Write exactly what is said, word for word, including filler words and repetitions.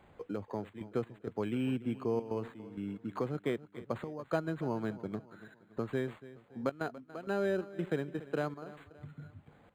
los conflictos este, políticos y, y cosas que, que pasó Wakanda en su momento, ¿no? Entonces van a van a haber diferentes tramas